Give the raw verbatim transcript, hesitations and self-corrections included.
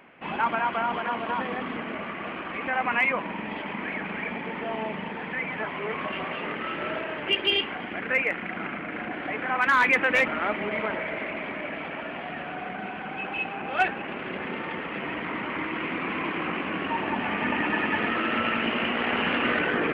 बना बना बना बना बना इस तरह बनाइयो। बन रही है इस तरह बना, आगे से देख। हाँ पूरी बना।